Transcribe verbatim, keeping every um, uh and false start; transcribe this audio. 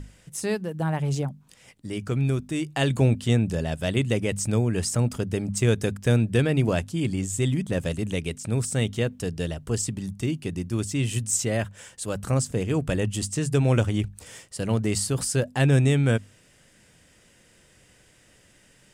dans la région. Les communautés algonquines de la vallée de la Gatineau, le Centre d'amitié autochtone de Maniwaki et les élus de la vallée de la Gatineau s'inquiètent de la possibilité que des dossiers judiciaires soient transférés au palais de justice de Mont-Laurier. Selon des sources anonymes,